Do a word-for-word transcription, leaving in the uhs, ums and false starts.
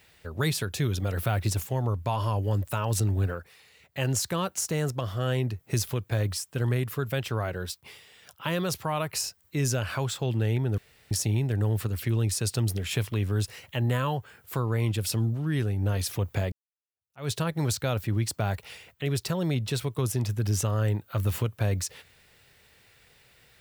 A racer, too, as a matter of fact. He's a former Baja one thousand winner. And Scott stands behind his foot pegs that are made for adventure riders. I M S Products is a household name in the scene. They're known for their fueling systems and their shift levers, and now for a range of some really nice foot pegs. I was talking with Scott a few weeks back, and he was telling me just what goes into the design of the foot pegs.